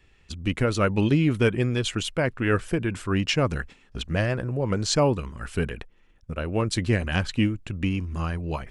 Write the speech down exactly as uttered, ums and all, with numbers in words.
because I believe that in this respect we are fitted for each other, as man and woman seldom are fitted, that I once again ask you to be my wife.